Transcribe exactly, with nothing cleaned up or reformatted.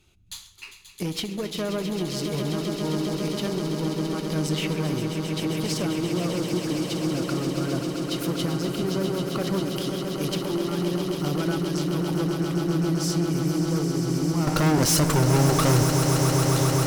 Ekiggwa ky'abajulizi e Namugongo ekya Namugongo Matters Shrine kisangibwa okumpi n'ekibuga Kampala, kifo kya nzikiriza y'Obukatoliki ekikuŋŋaaniramu abalamazi okuva mu nsi ez'enjawulo mu mwaka wa ssatu ogw'omukaaga.